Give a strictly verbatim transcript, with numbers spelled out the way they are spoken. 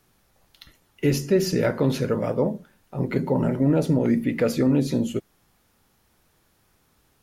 Este se ha conservado, aunque con algunas modificaciones en su estructura.